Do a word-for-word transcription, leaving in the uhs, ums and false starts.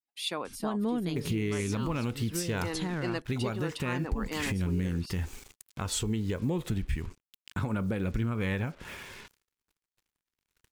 Che la buona notizia riguarda il tempo, che finalmente assomiglia molto di più a una bella primavera,